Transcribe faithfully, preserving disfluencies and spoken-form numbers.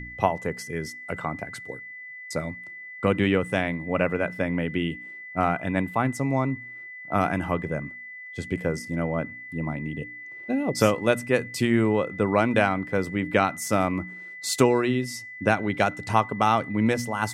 politics is a contact sport. So go do your thing, whatever that thing may be, uh, and then find someone uh, and hug them, just because, you know what, you might need it. So let's get to the rundown, because we've got some stories that we got to talk about. We missed last